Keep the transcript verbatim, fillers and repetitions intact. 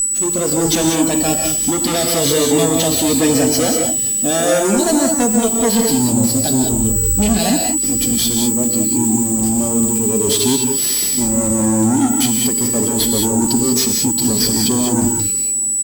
Jutro zmęczenie, taka motywacja, że znowu czasu i organizacja. No ale na pewno pozytywnie mocno, tak mi to było. Michale? Oczywiście najbardziej mało dużo radości. Tak jak Adam wspomniał, motywacja, motywacja do działania.